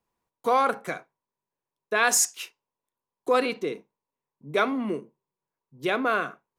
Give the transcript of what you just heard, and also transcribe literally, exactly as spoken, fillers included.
korka, task, korite, gammu, jama.